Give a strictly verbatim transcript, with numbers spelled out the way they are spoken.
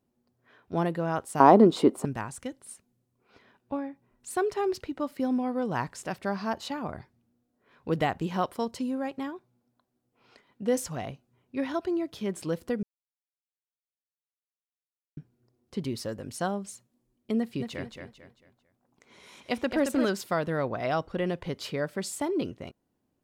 Want to go outside and shoot some baskets? Or sometimes people feel more relaxed after a hot shower. Would that be helpful to you right now? This way, you're helping your kids lift their to do so themselves in the future. The future. If the person if the per- lives farther away, I'll put in a pitch here for sending things.